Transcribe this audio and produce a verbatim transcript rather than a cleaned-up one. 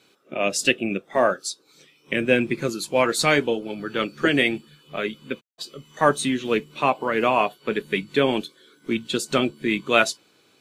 uh, sticking the parts. And then because it's water soluble, when we're done printing, uh, the parts usually pop right off, but if they don't, we just dunk the glass